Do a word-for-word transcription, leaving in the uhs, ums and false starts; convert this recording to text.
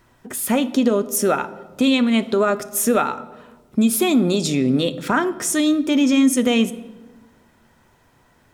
再起動ツアー、ティーエム ネットワークツアーにせんにじゅうにファンクスインテリジェンスデイズ